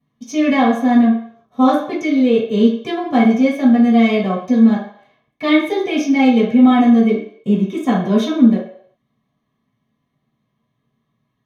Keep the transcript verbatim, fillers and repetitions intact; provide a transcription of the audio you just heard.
ആഴ്ചയുടെ അവസാനം ഹോസ്പിറ്റലിലെ ഏറ്റവും പരിചയസമ്പന്നരായ ഡോക്ടർമാർ കൺസൾട്ടേഷനായി ലഭ്യമാണെന്നതിൽ എനിക്ക് സന്തോഷമുണ്ട്.